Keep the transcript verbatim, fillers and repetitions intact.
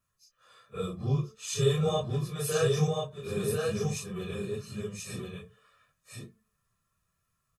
Ee, bu şey muhabbeti mesela şey muhabbeti mesela çok işte böyle etkilemişti beni.